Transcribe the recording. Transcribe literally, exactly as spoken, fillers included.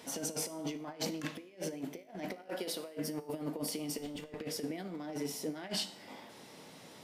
sensação de mais limpeza interna. É claro que isso vai desenvolvendo consciência, a gente vai percebendo mais esses sinais,